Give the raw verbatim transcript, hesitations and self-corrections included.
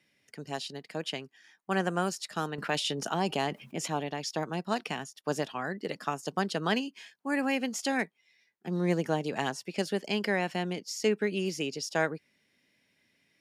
Compassionate coaching. One of the most common questions I get is, how did I start my podcast? Was it hard? Did it cost a bunch of money? Where do I even start? I'm really glad you asked, because with Anchor F M, it's super easy to start